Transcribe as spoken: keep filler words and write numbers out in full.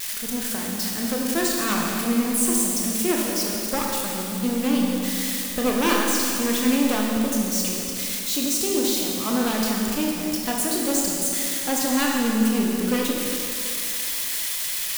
Good old friend, and for the first hour, in an incessant and fearful sort of watch for him, in vain. But at last, in returning down Pilton Street, she distinguished him on the right-hand pavement at such a distance as to have him in view the greater